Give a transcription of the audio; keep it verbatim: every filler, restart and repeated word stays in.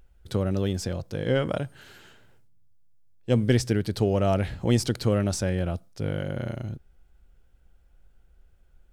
Instruktörerna då inser att det är över. Jag brister ut i tårar och instruktörerna säger att... Eh,